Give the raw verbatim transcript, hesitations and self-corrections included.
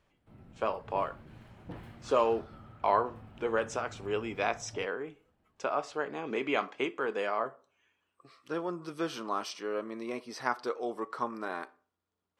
fell apart. So are the Red Sox really that scary to us right now? Maybe on paper they are. They won the division last year. I mean, the Yankees have to overcome that